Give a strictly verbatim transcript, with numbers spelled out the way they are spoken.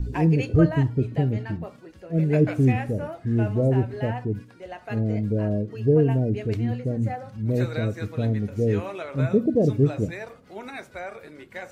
agrícola y también acuacultura. En este caso vamos a hablar de la parte acuícola. Bienvenido, licenciado. Muchas gracias por la invitación, la verdad es un placer. Una, estar en mi casa